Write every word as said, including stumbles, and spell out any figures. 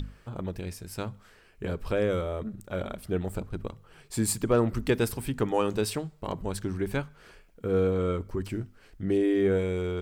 à m'intéresser à ça. Et après, euh, à, à finalement faire prépa. C'est, c'était pas non plus catastrophique comme orientation par rapport à ce que je voulais faire, euh, quoique. Mais, euh,